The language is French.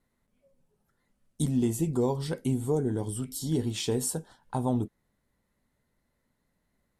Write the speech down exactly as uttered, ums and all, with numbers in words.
Il les égorge et vole leurs outils et richesses avant de